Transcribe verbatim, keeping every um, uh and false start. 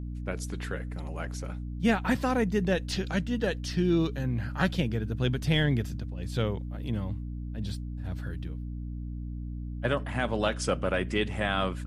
That's the trick on Alexa. Yeah, I thought I did that too. I did that too, and I can't get it to play, but Taryn gets it to play. So, you know, I just have her do it. I don't have Alexa, but I did have